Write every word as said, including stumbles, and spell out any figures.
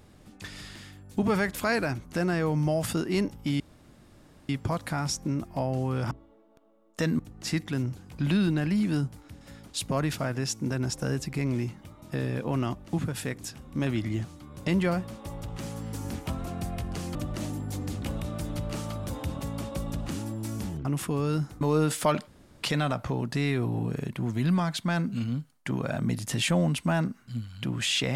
Uperfekt fredag, den er jo morfet ind i, i podcasten, og øh, den titlen, Lyden af livet, Spotify-listen, den er stadig tilgængelig øh, under Uperfekt med vilje. Enjoy! Jeg har nu fået måde folk kender dig på, det er jo, du er vildmarksmand, mm-hmm. du er meditationsmand, mm-hmm. du er